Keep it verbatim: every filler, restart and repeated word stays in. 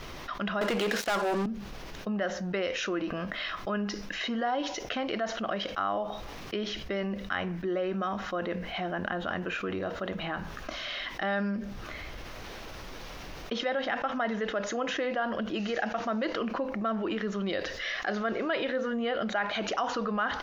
Und heute geht es darum, um das Beschuldigen. Und vielleicht kennt ihr das von euch auch. Ich bin ein Blamer vor dem Herrn, also ein Beschuldiger vor dem Herrn. Ähm, Ich werde euch einfach mal die Situation schildern und ihr geht einfach mal mit und guckt mal, wo ihr resoniert. Also wann immer ihr resoniert und sagt, hätte ich auch so gemacht,